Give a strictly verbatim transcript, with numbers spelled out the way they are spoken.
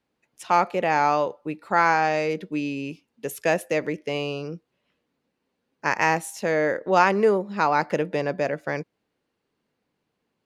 talk it out. We cried. We discussed everything. I asked her well, I knew how I could have been a better friend.